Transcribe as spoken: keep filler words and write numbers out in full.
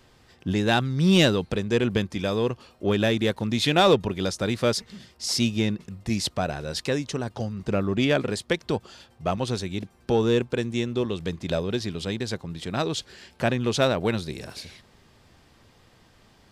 le da miedo prender el ventilador o el aire acondicionado porque las tarifas siguen disparadas. ¿Qué ha dicho la Contraloría al respecto? ¿Vamos a seguir poder prendiendo los ventiladores y los aires acondicionados? Karen Lozada, buenos días.